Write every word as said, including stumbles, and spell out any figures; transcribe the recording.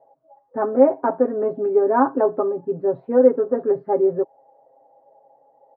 També ha permès millorar l'automatització de totes les àrees de